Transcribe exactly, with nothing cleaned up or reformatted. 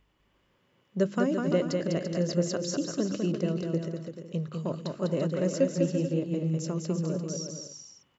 The five debt collectors were subsequently dealt with in court for their aggressive behavior and insulting words.